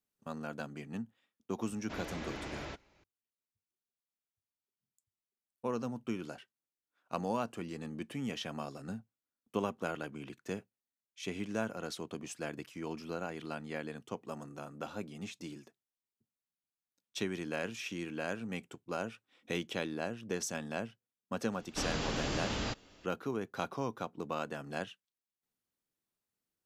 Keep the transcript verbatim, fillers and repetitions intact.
apartmanlardan birinin dokuzuncu katında oturuyordu. Orada mutluydular. Ama o atölyenin bütün yaşam alanı, dolaplarla birlikte şehirler arası otobüslerdeki yolculara ayrılan yerlerin toplamından daha geniş değildi. Çeviriler, şiirler, mektuplar, heykeller, desenler, matematiksel modeller, rakı ve kakao kaplı bademler,